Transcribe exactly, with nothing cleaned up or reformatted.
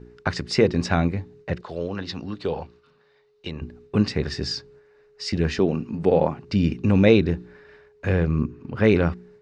acceptere den tanke, at corona ligesom udgjorde en undtagelsessituation, hvor de normale øhm, regler